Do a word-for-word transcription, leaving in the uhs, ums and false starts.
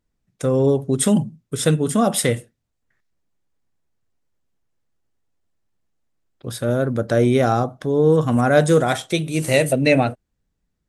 तो पूछूं, क्वेश्चन पूछूं आपसे। तो सर बताइए आप, हमारा जो राष्ट्रीय गीत है वंदे मातरम,